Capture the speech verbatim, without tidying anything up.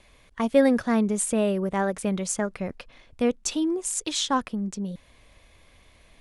I feel inclined to say with Alexander Selkirk, their tameness is shocking to me.